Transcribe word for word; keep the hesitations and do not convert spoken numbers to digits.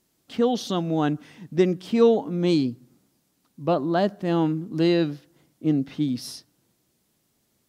kill someone, then kill me, but let them live in peace.